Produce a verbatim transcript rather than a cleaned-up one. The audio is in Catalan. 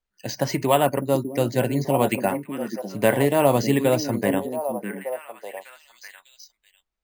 Està situada a prop del, dels Jardins del Vaticà, darrere la Basílica de Sant Pere.